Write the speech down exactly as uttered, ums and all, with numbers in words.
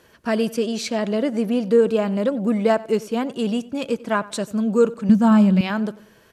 Polisiya işgärleri zibil dörýänlerin güllläp ösýän elitni etrapçasynyň görküni zaýylaýandyk.